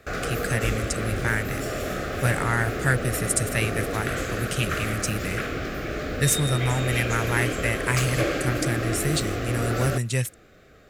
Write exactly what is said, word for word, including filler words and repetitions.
keep cutting until we find it. But our purpose is to save his life, but we can't guarantee that. This was a moment in my life that I had to come to a decision. You know, it wasn't just